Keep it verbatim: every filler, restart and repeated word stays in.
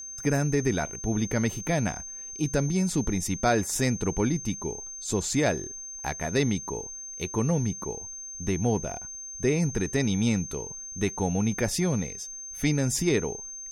grande de la República Mexicana y también su principal centro político, social, académico, económico, de moda, de entretenimiento, de comunicaciones, financiero